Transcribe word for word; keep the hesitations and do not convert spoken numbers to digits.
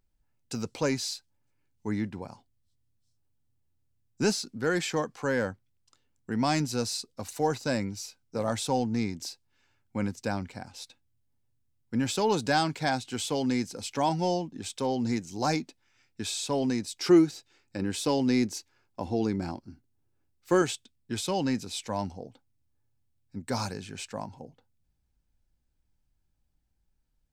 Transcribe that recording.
to the place where you dwell. This very short prayer reminds us of four things that our soul needs when it's downcast. When your soul is downcast, your soul needs a stronghold, your soul needs light, your soul needs truth, and your soul needs a holy mountain. First, your soul needs a stronghold, and God is your stronghold.